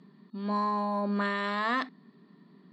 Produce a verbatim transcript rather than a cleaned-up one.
มอม้า